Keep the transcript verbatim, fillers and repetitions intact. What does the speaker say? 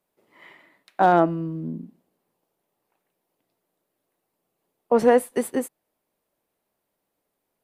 Um, o sea, es, es, es